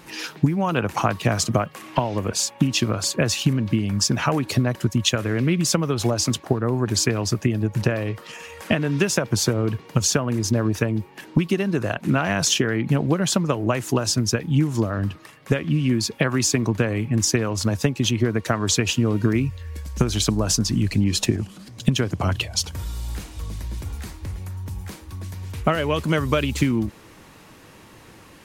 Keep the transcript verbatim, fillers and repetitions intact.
We wanted a podcast about all of us, each of us as human beings, and how we connect with each other, and maybe some of those lessons poured over to sales at the end of the day. And in this episode of Selling Isn't Everything, we get into that. And I asked Sherry, you know, what are some of the life lessons that you've learned that you use every single day in sales? And I think as you hear the conversation, you'll agree, those are some lessons that you can use too. Enjoy the podcast. All right, welcome everybody to